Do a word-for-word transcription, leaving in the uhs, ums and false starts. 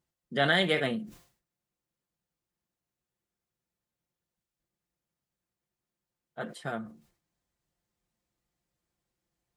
जाना है क्या कहीं? अच्छा।